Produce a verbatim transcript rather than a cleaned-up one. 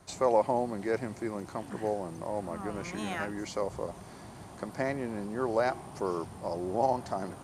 this fellow home and get him feeling comfortable, and oh my oh, goodness, man. You're going to have yourself a companion in your lap for a long time.